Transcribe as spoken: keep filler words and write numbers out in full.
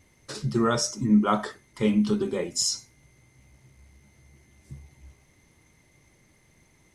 Dressed in black came to the gates.